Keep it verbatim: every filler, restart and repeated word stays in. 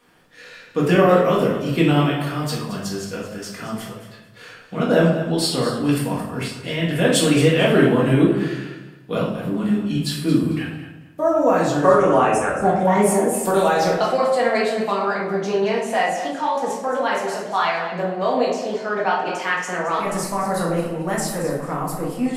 But there are other economic consequences of this conflict. One of them will start with farmers and eventually hit everyone who, well, everyone who eats food. Fertilizer. Fertilizer. Fertilizers. Fertilizer. A fourth-generation farmer in Virginia says he called his fertilizer supplier the moment he heard about the attacks in Iran. Kansas farmers are making less for their crops, but huge